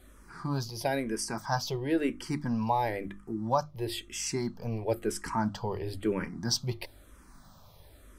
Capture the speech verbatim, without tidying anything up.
who is designing this stuff has to really keep in mind what this shape and what this contour is doing. This becomes